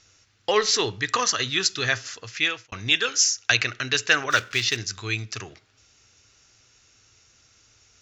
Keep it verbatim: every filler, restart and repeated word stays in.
Also, because I used to have a fear for needles, I can understand what a patient is going through.